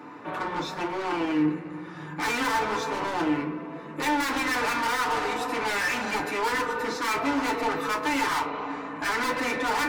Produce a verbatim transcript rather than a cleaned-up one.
المسلمون أيها المسلمون، إن من الأمراض الاجتماعية والاقتصادية الخطيرة التي تهدد